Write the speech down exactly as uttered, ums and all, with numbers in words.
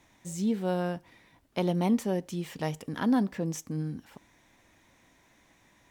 Elemente, die vielleicht in anderen Künsten